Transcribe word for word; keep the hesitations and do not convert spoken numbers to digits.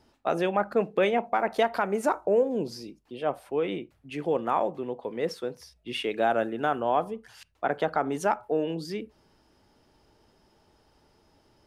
fazer uma campanha para que a camisa onze, que já foi de Ronaldo no começo, antes de chegar ali na nove, para que a camisa onze